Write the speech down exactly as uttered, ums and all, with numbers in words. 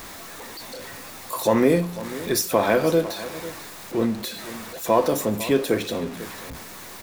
Kromme ist verheiratet und Vater von vier Töchtern.